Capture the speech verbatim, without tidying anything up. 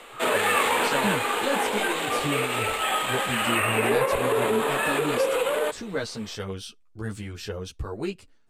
So let's get into what we do here. That's we do at the least two wrestling shows, review shows per week.